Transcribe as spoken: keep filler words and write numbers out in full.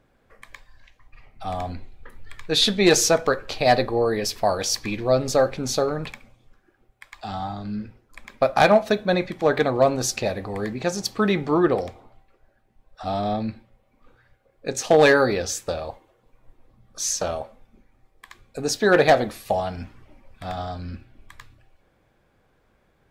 Um, this should be a separate category as far as speedruns are concerned. Um, but I don't think many people are going to run this category because it's pretty brutal. Um, it's hilarious, though. So, in the spirit of having fun, um,